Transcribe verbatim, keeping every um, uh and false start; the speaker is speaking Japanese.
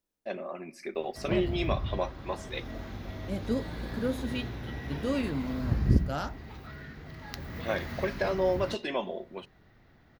あの、あるんですけど、それに今ハマってますね。え、どクロスフィットってどういうものなんですか？はい。これってあの、まあ、ちょっと今もご